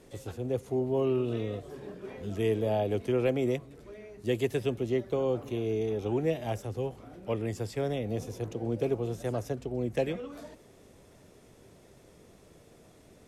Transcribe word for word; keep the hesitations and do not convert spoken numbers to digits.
La Asociación de Fútbol de la Eleuterio Ramírez, ya que este es un proyecto que reúne a esas dos organizaciones en ese centro comunitario, por eso se llama Centro Comunitario.